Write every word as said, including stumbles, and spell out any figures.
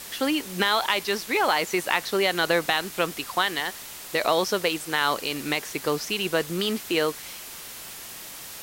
Actually, now I just realized it's actually another band from Tijuana. They're also based now in Mexico City, but Meanfield